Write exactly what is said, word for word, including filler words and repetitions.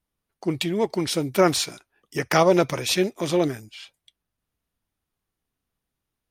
continua concentrant-se i acaben apareixent els elements.